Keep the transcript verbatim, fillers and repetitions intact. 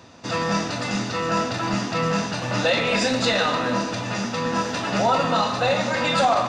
Ladies and gentlemen, one of my favorite guitar